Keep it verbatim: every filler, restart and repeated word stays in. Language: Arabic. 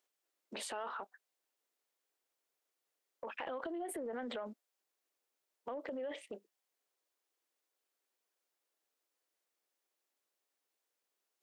بصراحة. هو كان بيمثل زمان دراما، هو كان بيمثل